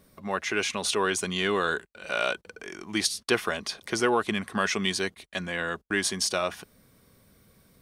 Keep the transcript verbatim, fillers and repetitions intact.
more traditional stories than you, or uh, at least different, because they're working in commercial music and they're producing stuff.